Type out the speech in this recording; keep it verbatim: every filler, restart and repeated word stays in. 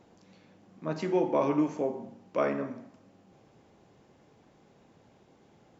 Maci bought bahulu for Bynum